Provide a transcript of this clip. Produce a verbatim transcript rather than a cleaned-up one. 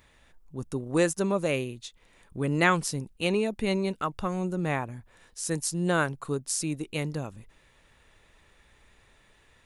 with the wisdom of age, renouncing any opinion upon the matter, since none could see the end of it.